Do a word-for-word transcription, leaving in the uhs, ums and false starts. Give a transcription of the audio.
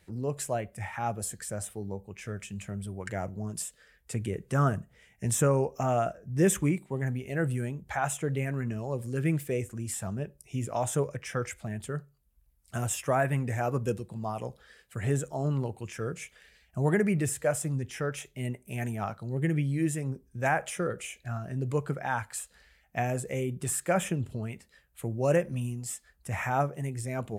looks like to have a successful local church in terms of what God wants to get done. And so uh, this week, we're going to be interviewing Pastor Dan Renault of Living Faith Lee Summit. He's also a church planter, uh, striving to have a biblical model for his own local church. And we're going to be discussing the church in Antioch. And we're going to be using that church uh, in the book of Acts as a discussion point for what it means to have an example